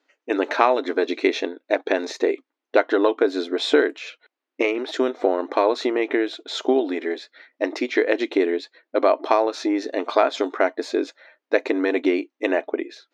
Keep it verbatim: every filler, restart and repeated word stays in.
in the College of Education at Penn State. Doctor Lopez's research aims to inform policymakers, school leaders, and teacher educators about policies and classroom practices that can mitigate inequities.